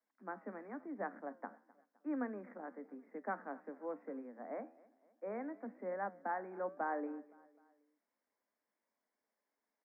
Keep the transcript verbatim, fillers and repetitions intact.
מה שמניע אותי זה החלטה. אם אני החלטתי שככה השבוע שלי ייראה, אין את השאלה בא לי לא בא לי,